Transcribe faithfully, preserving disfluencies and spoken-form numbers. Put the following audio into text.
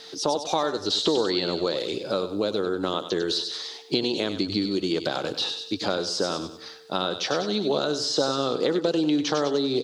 It's all part of the story in a way of whether or not there's any ambiguity about it, because um, uh, Charlie was, uh, everybody knew Charlie